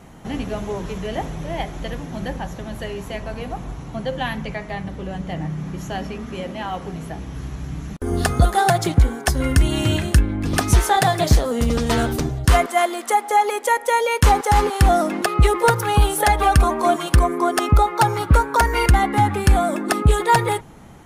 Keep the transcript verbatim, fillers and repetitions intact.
නිගම් බෝකිඩ් වල ඇත්තටම හොඳ කස්ටමර් සර්විස් එකක් වගේම හොඳ ප්ලාන්ට් එකක් ගන්න පුළුවන් තැනක්. විශ්වාසයෙන් කියන්නේ ආපු නිසා. Look at what you do to me. Since I don't show you love. Chachali chachali chachali chachali oh. You put me inside your kokoni kokoni kokoni kokoni my baby oh. You don't